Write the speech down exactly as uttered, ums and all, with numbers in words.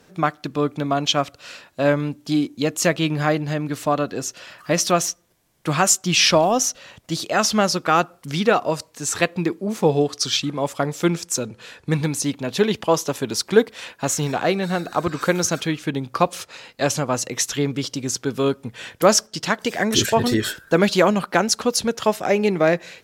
Magdeburg eine Mannschaft, ähm, die jetzt ja gegen Heidenheim gefordert ist. Heißt, du hast, du hast die Chance, dich erstmal sogar wieder auf das rettende Ufer hochzuschieben, auf Rang fünfzehn mit einem Sieg. Natürlich brauchst du dafür das Glück, hast nicht in der eigenen Hand, aber du könntest natürlich für den Kopf erstmal was extrem Wichtiges bewirken. Du hast die Taktik angesprochen, Definitiv. Da möchte ich auch noch ganz kurz mit drauf eingehen, weil